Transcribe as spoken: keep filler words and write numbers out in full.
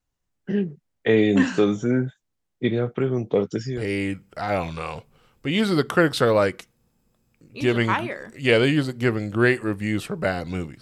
Entonces, quería preguntarte si Paid, I don't know. But usually the critics are like Usually giving, higher. yeah, they're usually giving great reviews for bad movies.